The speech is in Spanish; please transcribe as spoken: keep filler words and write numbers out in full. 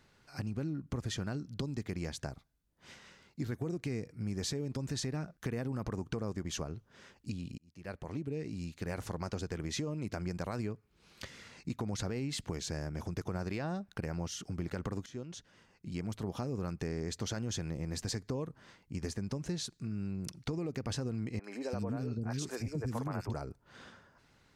a nivel profesional dónde quería estar. Y recuerdo que mi deseo entonces era crear una productora audiovisual y tirar por libre y crear formatos de televisión y también de radio. Y como sabéis, pues eh, me junté con Adrià, creamos Umbilical Productions y hemos trabajado durante estos años en, en este sector, y desde entonces mmm, todo lo que ha pasado en, en mi vida laboral ha sucedido de forma natural.